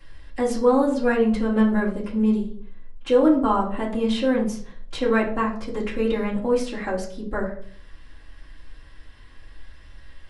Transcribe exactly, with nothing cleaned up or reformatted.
As well as writing to a member of the committee, Joe and Bob had the assurance to write back to the trader and oyster housekeeper.